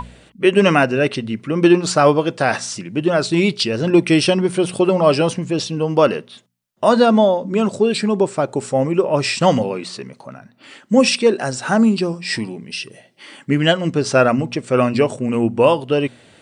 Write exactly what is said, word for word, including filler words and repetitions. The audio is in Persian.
بدون مدرک دیپلم، بدون سوابق تحصیلی، بدون اصلا هیچی، اصلا لوکیشن بفرست، خودمون آژانس میفرستیم دنبالت. آدما میان خودشونو با فک و فامیل و آشنا مقایسه میکنن. مشکل از همینجا شروع میشه. میبینن اون پسرعمو که فلانجا خونه و باغ داره